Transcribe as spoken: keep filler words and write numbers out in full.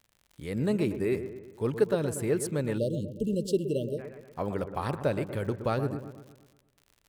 என்னங்க இது, கொல்கத்தால சேல்ஸ்மென் எல்லாரும் இப்படி நச்சரிக்கறாங்க, அவங்கள பார்த்தாலே கடுப்பாகுது.